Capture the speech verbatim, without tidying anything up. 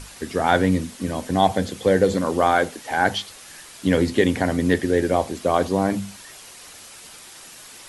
they're driving, and, you know, if an offensive player doesn't arrive detached, you know, he's getting kind of manipulated off his dodge line.